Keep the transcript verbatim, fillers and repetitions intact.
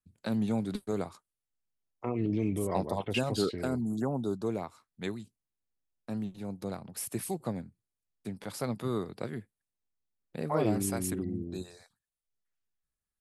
Un million de dollars. Un million de dollars. On Bah, parle après, je bien pense de que un million de dollars. Mais oui, un million de dollars. Donc c'était fou quand même. C'est une personne un peu, t'as vu. Et ouais, voilà, ça c'est le monde des... il,